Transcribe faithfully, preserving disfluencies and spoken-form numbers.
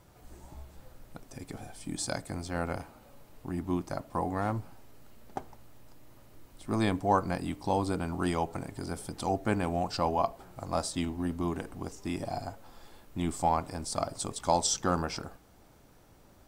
Take a few seconds there to reboot that program. It's really important that you close it and reopen it, because if it's open it won't show up unless you reboot it with the uh, new font inside. So it's called Skirmisher.